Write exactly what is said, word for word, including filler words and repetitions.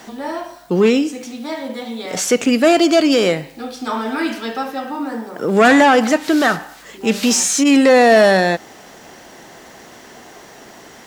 L'heure, oui. C'est que l'hiver est derrière. C'est que l'hiver est derrière. Donc normalement, il ne devrait pas faire beau maintenant. Voilà, exactement. Et puis si le...